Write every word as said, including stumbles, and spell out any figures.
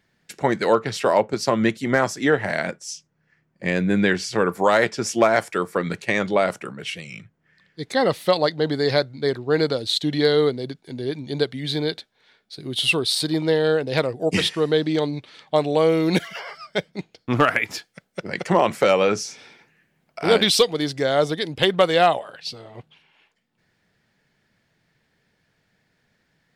point, the orchestra all puts on Mickey Mouse ear hats, and then there's sort of riotous laughter from the canned laughter machine. It kind of felt like maybe they had they had rented a studio and they did, and they didn't end up using it, so it was just sort of sitting there, and they had an orchestra maybe on on loan. Right. Like, come on, fellas. We gotta uh, do something with these guys. They're getting paid by the hour, so.